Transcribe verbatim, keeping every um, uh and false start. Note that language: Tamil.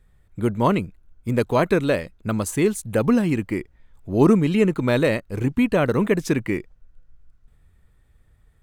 Good morning! இந்த குவார்ட்டர்ல நம்ம சேல்ஸ் டபிள் ஆயிருக்கு, ஒரு மில்லியனுக்கு மேல ரிப்பீட் ஆர்டரும் கிடைச்சிருக்கு.